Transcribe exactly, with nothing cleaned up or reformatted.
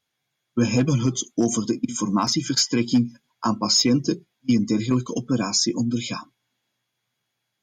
We hebben het over de informatieverstrekking aan patiënten die een dergelijke operatie ondergaan.